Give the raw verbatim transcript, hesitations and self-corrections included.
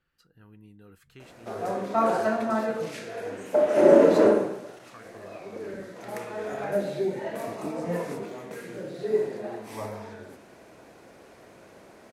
And we need notification.